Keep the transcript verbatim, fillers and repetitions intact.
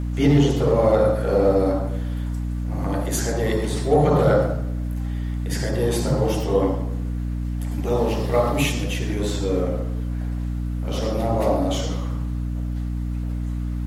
пережитого, э, э, исходя из опыта, исходя из того, что было уже пропущено через э, жернова наших